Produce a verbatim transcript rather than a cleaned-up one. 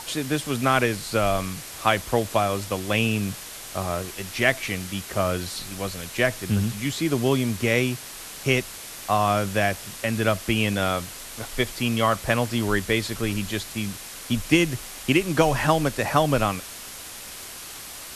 this was not as um, high profile as the Lane uh, ejection because he wasn't ejected. Mm-hmm. But did you see the William Gay hit uh, that ended up being a fifteen-yard penalty where he basically he just he he did he didn't go helmet to helmet on